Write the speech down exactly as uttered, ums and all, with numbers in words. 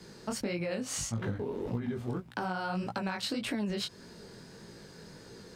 Las Vegas. Okay. Ooh. What do you do for work? Um, I'm actually transitioning